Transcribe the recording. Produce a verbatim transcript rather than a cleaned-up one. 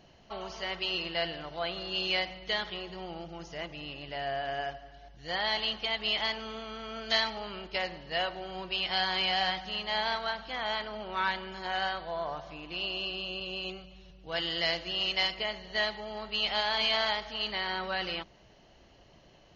سبيل الغي يتخذوه سبيلا ذلك بأنهم كذبوا بآياتنا وكانوا عنها غافلين والذين كذبوا بآياتنا ولقاء